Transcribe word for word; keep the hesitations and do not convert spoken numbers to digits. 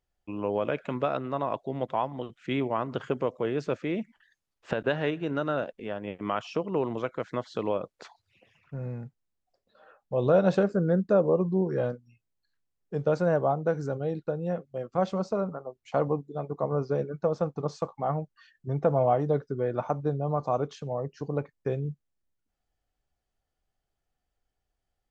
ولكن بقى ان انا اكون متعمق فيه وعندي خبرة كويسة فيه، فده هيجي ان انا يعني مع الشغل والمذاكرة في نفس الوقت. مم. والله انا شايف ان انت برضو يعني انت مثلا هيبقى عندك زمايل تانية، ما ينفعش مثلا، انا مش عارف برضو الدنيا عندكم عامله ازاي، ان انت مثلا تنسق معاهم ان انت مواعيدك تبقى لحد ما ما تعرضش مواعيد شغلك التاني.